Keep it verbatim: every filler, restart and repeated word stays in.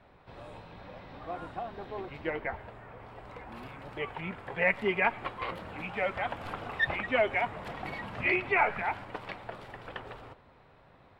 G-Joker. Back deep, back digger. G-Joker. G-Joker. G-Joker.